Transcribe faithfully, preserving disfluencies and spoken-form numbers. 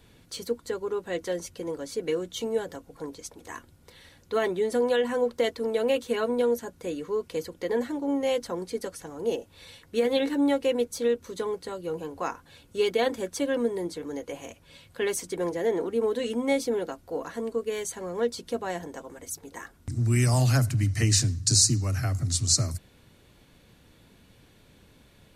지속적으로 발전시키는 것이 매우 중요하다고 강조했습니다. 또한 윤석열 한국 대통령의 계엄령 사태 이후 계속되는 한국 내 정치적 상황이 미한일 협력에 미칠 부정적 영향과 이에 대한 대책을 묻는 질문에 대해 클래스 지명자는 우리 모두 인내심을 갖고 한국의 상황을 지켜봐야 한다고 말했습니다. We all have to be patient to see what happens with South.